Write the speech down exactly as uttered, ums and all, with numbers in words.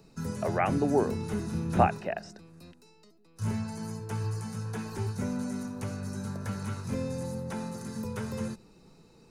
Around the World podcast.